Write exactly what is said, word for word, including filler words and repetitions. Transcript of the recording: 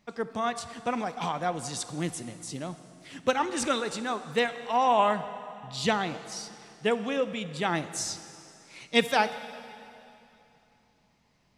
sucker punch, but I'm like, oh, that was just coincidence, you know? But I'm just going to let you know, there are giants. There will be giants. In fact,